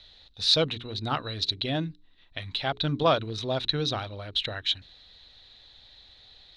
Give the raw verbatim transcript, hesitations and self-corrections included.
The subject was not raised again, and Captain Blood was left to his idle abstraction.